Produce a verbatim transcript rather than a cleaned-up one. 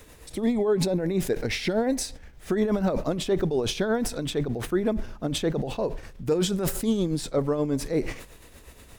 Three words underneath it: assurance, freedom, and hope. Unshakable assurance, unshakable freedom, unshakable hope. Those are the themes of Romans eight.